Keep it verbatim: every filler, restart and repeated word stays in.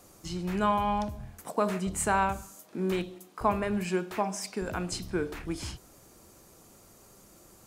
Je dis non, pourquoi vous dites ça? Mais quand même, je pense que un petit peu, oui.